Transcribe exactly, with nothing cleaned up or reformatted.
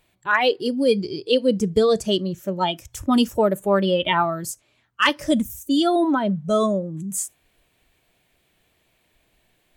I it would it would debilitate me for like twenty-four to forty-eight hours. I could feel my bones